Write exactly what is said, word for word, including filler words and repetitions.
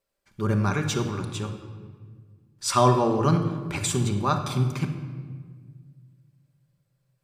노랫말을 지어 불렀죠. 사울과 오홀은 백순진과 김태